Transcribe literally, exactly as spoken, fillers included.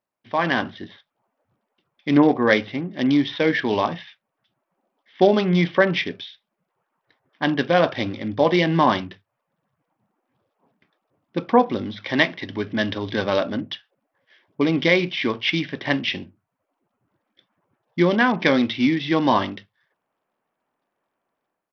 finances, inaugurating a new social life, forming new friendships, and developing in body and mind. The problems connected with mental development will engage your chief attention. You are now going to use your mind